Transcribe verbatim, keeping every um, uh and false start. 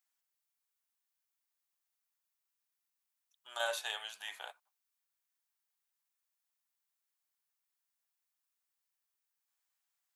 ماشي، هي مش دي فعلا.